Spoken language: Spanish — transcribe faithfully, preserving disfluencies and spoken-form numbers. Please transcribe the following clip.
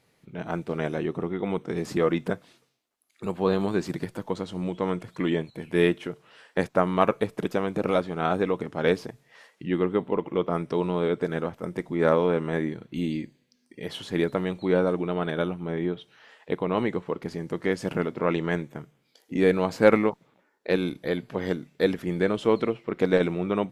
Antonella, yo creo que como te decía ahorita, no podemos decir que estas cosas son mutuamente excluyentes. De hecho, están más estrechamente relacionadas de lo que parece. Y yo creo que por lo tanto uno debe tener bastante cuidado de medios. Y eso sería también cuidar de alguna manera los medios económicos, porque siento que se retroalimentan. Y de no hacerlo, el, el, pues el, el fin de nosotros, porque el del mundo no